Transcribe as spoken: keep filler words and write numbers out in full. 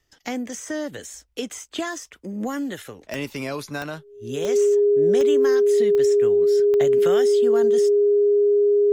And the service. It's just wonderful. Anything else, Nana? Yes, Medimart Superstores. Advice you understand.